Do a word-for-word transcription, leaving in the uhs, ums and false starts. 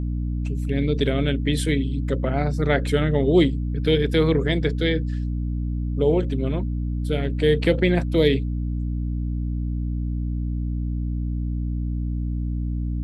sufriendo tirado en el piso y capaz reacciona como, uy, esto, esto es urgente, esto es lo último, ¿no? O sea, ¿qué, qué opinas tú ahí?